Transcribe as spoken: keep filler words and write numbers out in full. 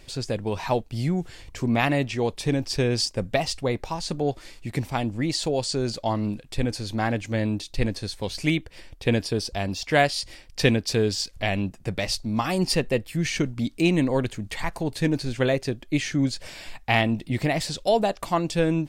that will help you to manage your tinnitus the best way possible. You can find resources on tinnitus management, tinnitus for sleep, tinnitus and stress, tinnitus and the best mindset that you should be in in order to tackle tinnitus related issues. And you can access all that content